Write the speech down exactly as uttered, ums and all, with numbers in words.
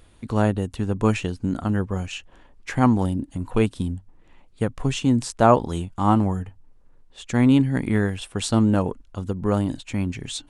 He glided through the bushes and underbrush, trembling and quaking, yet pushing stoutly onward, straining her ears for some note of the brilliant strangers.